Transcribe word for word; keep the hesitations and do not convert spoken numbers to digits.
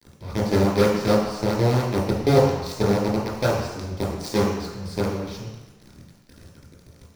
Hunter wakes up suddenly with the portal still on the fence and gives serious consideration.